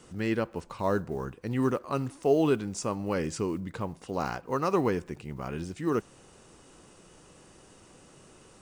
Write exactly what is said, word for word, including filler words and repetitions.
made up of cardboard and you were to unfold it in some way so it would become flat, or another way of thinking about it is if you were to